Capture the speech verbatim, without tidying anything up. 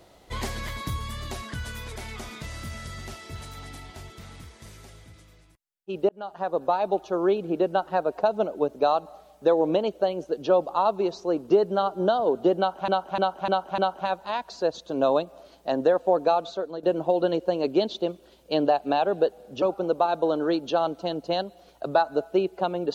He did not have a Bible to read. He did not have a covenant with God. There were many things that Job obviously did not know, did not, not, not, not, not have access to knowing, and therefore God certainly didn't hold anything against him in that matter. But Job in the Bible and read John ten ten about the thief coming to